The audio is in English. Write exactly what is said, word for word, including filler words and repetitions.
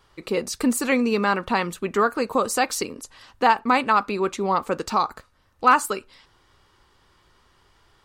kids, considering the amount of times we directly quote sex scenes. That might not be what you want for the talk. Lastly,